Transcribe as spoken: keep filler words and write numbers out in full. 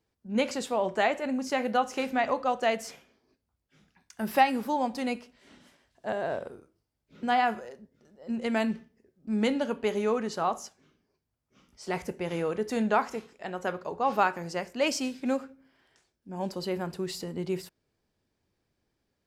niks is voor altijd. En ik moet zeggen, dat geeft mij ook altijd een fijn gevoel. Want toen ik, uh, nou ja, in, in mijn mindere periode zat, slechte periode, toen dacht ik, en dat heb ik ook al vaker gezegd, Lacey, genoeg. Mijn hond was even aan het hoesten, die heeft